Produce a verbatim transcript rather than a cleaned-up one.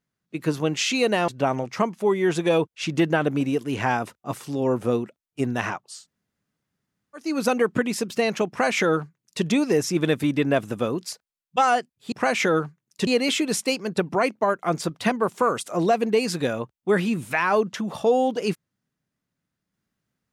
Because when she announced Donald Trump four years ago, she did not immediately have a floor vote in the House. McCarthy was under pretty substantial pressure to do this, even if he didn't have the votes. But he pressure to, he had issued a statement to Breitbart on September first, eleven days ago, where he vowed to hold a